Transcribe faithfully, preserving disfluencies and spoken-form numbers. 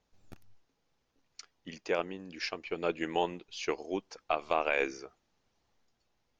Il termine du championnat du monde sur route à Varèse.